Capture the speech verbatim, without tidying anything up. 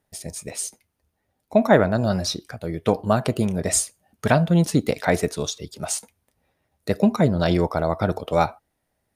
説です。今回は何の話かというと、マーケティングです。ブランドについて解説をしていきます。で、今回の内容からわかることは、